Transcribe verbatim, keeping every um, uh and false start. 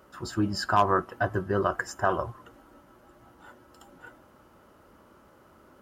It was rediscovered at the Villa Castello.